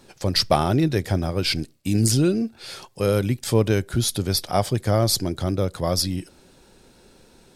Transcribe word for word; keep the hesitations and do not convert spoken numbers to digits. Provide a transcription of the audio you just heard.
von Spanien, der Kanarischen Inseln, äh, liegt vor der Küste Westafrikas. Man kann da quasi